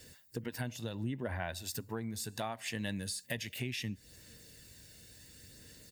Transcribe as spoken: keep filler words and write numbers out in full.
the potential that Libra has is to bring this adoption and this education